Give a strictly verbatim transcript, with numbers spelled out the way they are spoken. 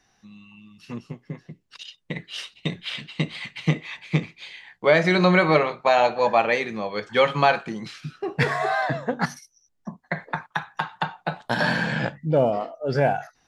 Mm. Voy a decir un nombre para, para, como para reírnos, pues. George Martin. No, o sea.